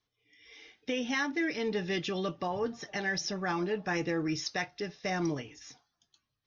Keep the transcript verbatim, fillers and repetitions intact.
They have their individual abodes and are surrounded by their respective families.